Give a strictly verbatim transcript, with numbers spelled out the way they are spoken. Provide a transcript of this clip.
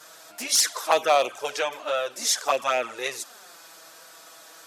Diş kadar kocam, e, diş kadar lezzetli.